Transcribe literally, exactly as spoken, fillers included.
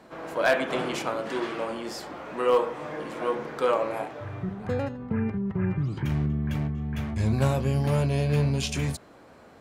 For everything he's trying to do, you know, he's real, he's real good on that. And I've been running in the streets.